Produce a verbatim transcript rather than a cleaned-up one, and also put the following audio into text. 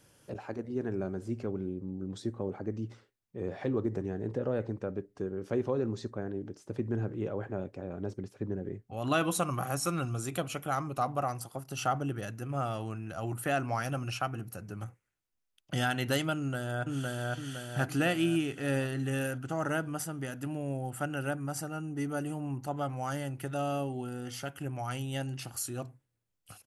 الحاجات دي يعني المزيكا والموسيقى والحاجات دي آه، حلوه جدا. يعني انت ايه رايك انت بت... في أي فوائد الموسيقى؟ يعني بتستفيد منها بايه، او احنا كناس بنستفيد منها بايه؟ والله بص، انا بحس ان المزيكا بشكل عام بتعبر عن ثقافة الشعب اللي بيقدمها، او ال- أو الفئة المعينة من الشعب اللي بتقدمها. يعني دايما آه، هتلاقي آه، اللي بتوع الراب مثلا بيقدموا فن الراب مثلا، بيبقى ليهم طبع معين كده وشكل معين، شخصيات